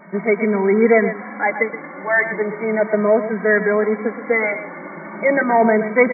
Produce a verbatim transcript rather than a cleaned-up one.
and taking the lead, and I think where you've been seeing that the most is their ability to stay in the moment, stay